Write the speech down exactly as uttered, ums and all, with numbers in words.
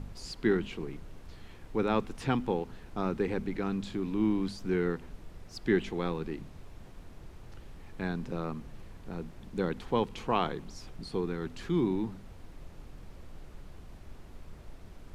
spiritually. Without the temple, uh, they had begun to lose their spirituality. And um, uh, there are twelve tribes, so there are two